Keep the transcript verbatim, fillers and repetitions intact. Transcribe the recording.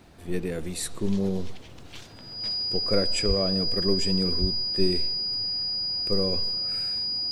vědy a výzkumu, pokračování o prodloužení lhůty pro